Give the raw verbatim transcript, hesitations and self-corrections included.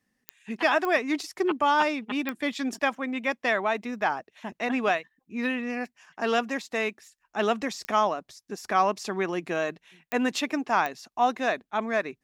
Yeah, other way, you're just gonna buy meat and fish and stuff when you get there. Why do that? Anyway, you I love their steaks. I love their scallops. The scallops are really good. And the chicken thighs, all good. I'm ready.